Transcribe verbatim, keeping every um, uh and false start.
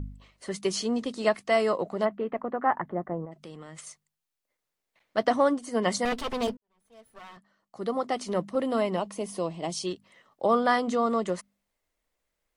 そして心理的虐待を行っていたことが明らかになっています。また本日のナショナルキャビネットで政府は、子どもたちのポルノへのアクセスを減らし、オンライン上の女性